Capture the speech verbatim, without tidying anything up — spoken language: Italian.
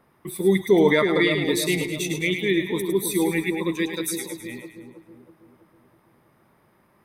Il fruitore apprende semplici metodi di costruzione e di progettazione.